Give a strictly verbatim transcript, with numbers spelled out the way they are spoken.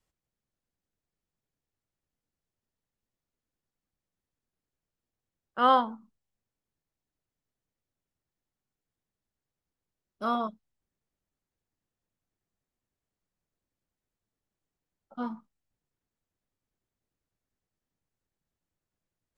اه. اه. اه.